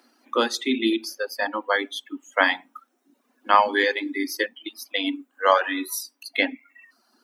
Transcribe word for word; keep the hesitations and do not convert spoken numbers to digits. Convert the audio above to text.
Kirsty leads the Cenobites to Frank, now wearing recently slain Rory's skin.